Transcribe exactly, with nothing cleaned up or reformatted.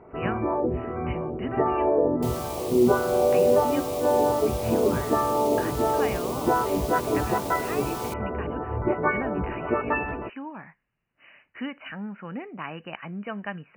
든든하네요. 알겠군요. 세월 아주 좋아요. 앞에다가 살이 있으니까 아주 든든합니다. I feel secure. 그 장소는 나에게 안정감 있어